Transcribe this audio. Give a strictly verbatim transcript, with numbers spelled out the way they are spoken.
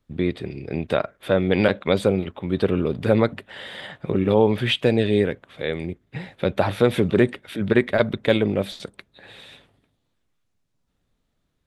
بيت إن انت فاهم منك مثلا الكمبيوتر اللي قدامك، واللي هو مفيش تاني غيرك، فاهمني؟ فانت حرفيا في البريك في البريك اب بتكلم نفسك.